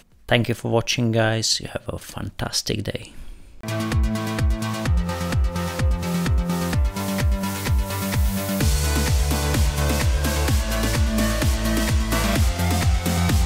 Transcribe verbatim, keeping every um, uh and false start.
Thank you for watching, guys. You have a fantastic day.